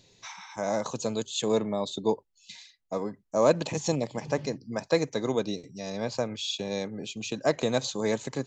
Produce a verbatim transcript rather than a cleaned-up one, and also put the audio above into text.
هاخد سندوتش شاورما او سجق. أو اوقات بتحس انك محتاج محتاج التجربه دي، يعني مثلا مش مش مش الاكل نفسه، هي الفكره